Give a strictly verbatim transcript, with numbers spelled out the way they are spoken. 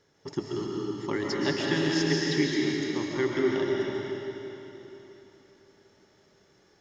notable for its naturalistic treatment of her beloved.